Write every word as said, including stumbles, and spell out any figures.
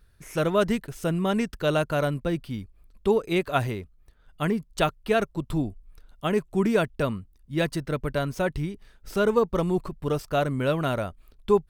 सर्वाधिक सन्मानित कलाकारांपैकी तो एक आहे आणि चाक्यार कूथू आणि कुडियाट्टम या चित्रपटांसाठी सर्व प्रमुख पुरस्कार मिळवणारा तो